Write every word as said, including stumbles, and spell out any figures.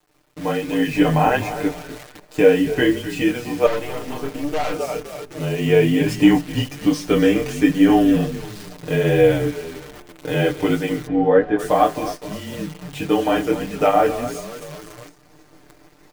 uma energia mágica que aí permite eles usarem algumas habilidades, né? E aí eles têm o Pictus também, que seriam, é, é, por exemplo, artefatos que te dão mais habilidades